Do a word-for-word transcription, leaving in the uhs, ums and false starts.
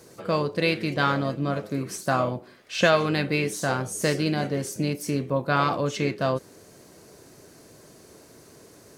ko v tretji dan od mrtvih vstal, šel v nebesa, sedi na desnici Boga Očeta.